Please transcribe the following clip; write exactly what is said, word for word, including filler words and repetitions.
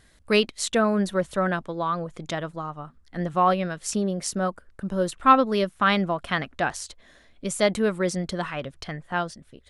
Great stones were thrown up along with the jet of lava, and the volume of seeming smoke, composed probably of fine volcanic dust, is said to have risen to the height of ten thousand feet.